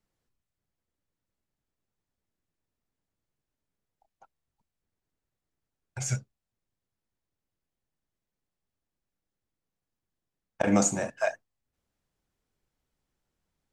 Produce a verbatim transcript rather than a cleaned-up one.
そありますね。はい。